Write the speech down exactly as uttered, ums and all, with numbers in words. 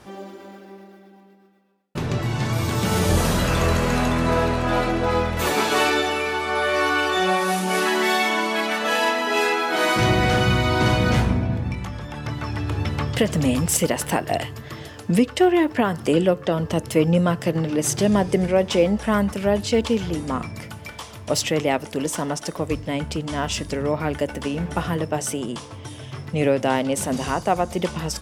ප්‍රථමයෙන් සිරස්තල. Victoria ප්‍රාන්තයේ lockdown තත්ත්වය නිමා කරන ලෙසට මධ්‍යම රජයෙන් ප්‍රාන්ත රජයට ඉල්ලීමක්. ඔස්ට්‍රේලියාව තුළ සමස්ත කොවිඩ් නයින්ටීන් ආශ්‍රිත රෝහල්ගත වීම පහළ බසී. නිරෝධායනය සඳහා තවත් ඉඩ පහසු